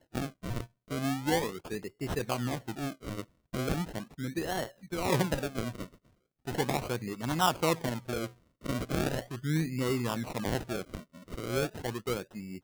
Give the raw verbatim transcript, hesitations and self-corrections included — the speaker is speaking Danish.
Det, det ser bare mærkeligt ud med vandkamp, men det er, det er overhovedet af det vandkamp. Det ser bare sådan ud, men han har et shortkamp på, men det er et nye nødland, som overført. Jeg tror, det gør, at de